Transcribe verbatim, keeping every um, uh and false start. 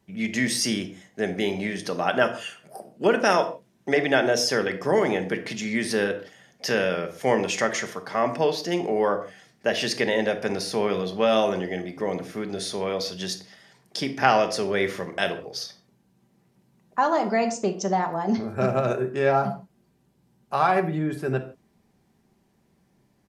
you do see them being used a lot. Now, what about maybe not necessarily growing in, but could you use it to form the structure for composting, or that's just going to end up in the soil as well, and you're going to be growing the food in the soil? So just keep pallets away from edibles. I'll let Greg speak to that one. uh, yeah, I've used in the